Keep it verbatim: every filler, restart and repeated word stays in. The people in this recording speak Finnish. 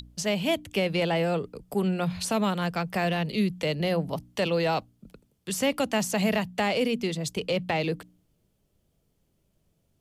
Se hetken vielä jo, kun samaan aikaan käydään Y T-neuvotteluja. Seko tässä herättää erityisesti epäily?